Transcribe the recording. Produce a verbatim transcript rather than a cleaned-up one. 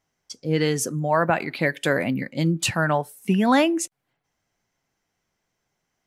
It is more about your character and your internal feelings.